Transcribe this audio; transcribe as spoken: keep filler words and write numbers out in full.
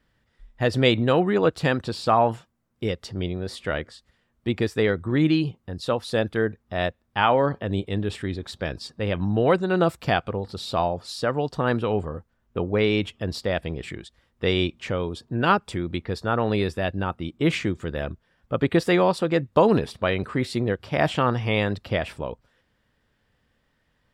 has made no real attempt to solve it, meaning the strikes, because they are greedy and self-centered at our and the industry's expense. They have more than enough capital to solve several times over the wage and staffing issues. They chose not to because not only is that not the issue for them, but because they also get bonused by increasing their cash on hand cash flow.